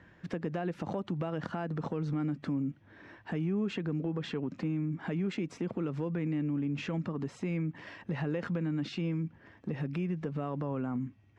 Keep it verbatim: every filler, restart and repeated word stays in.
אגדה לפחות עובר אחד בכל זמן נתון. היו שגמרו בשירותים, היו שהצליחו לבוא בינינו, לנשום פרדסים, להלך בין אנשים, להגיד דבר בעולם.